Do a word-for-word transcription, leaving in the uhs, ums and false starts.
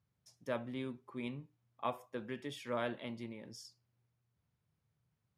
W. Quinn of the British Royal Engineers.